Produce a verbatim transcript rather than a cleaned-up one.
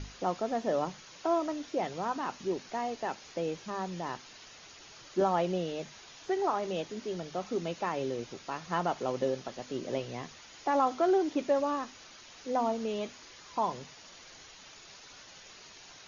เราก็จะเสิร์ชว่าเออมันเขียนว่าแบบอยู่ใกล้กับสเตชันแบบร้อยเมตรซึ่งร้อยเมตรจริงๆมันก็คือไม่ไกลเลยถูกปะถ้าแบบเราเดินปกติอะไรเงี้ยแต่เราก็ลืมคิดไปว่าร้อยเมตรของ